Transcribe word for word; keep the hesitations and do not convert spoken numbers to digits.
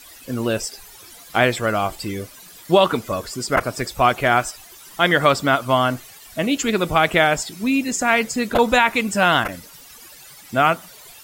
in the list I just read off to you. Welcome, folks, to the SmackDown six podcast. I'm your host, Matt Vaughn, and each week on the podcast, we decide to go back in time. Not